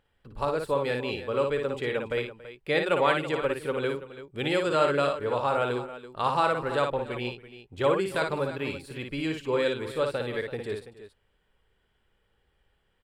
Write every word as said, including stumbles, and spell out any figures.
భాగస్వామ్యాన్ని బలోపేతం చేయడంపై కేంద్ర వాణిజ్య పరిశ్రమలు, వినియోగదారుల వ్యవహారాలు, ఆహారం ప్రజా పంపిణీ, జౌళి శాఖ మంత్రి శ్రీ పీయూష్ గోయల్ విశ్వాసాన్ని వ్యక్తం చేశారు.